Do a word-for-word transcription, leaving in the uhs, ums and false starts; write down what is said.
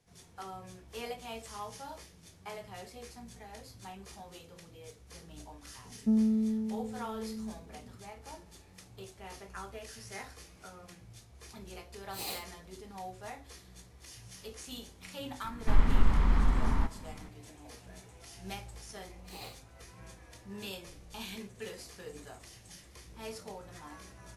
Um, eerlijkheidshalve, elk huis heeft zijn kruis, maar je moet gewoon weten hoe je ermee omgaat. Overal is het gewoon prettig werken. Ik heb het altijd gezegd, um, een directeur als Werner Dutenhover. Ik zie geen andere directeur als Werner Dutenhover. Met zijn min- en pluspunten. Hij is gewoon de man.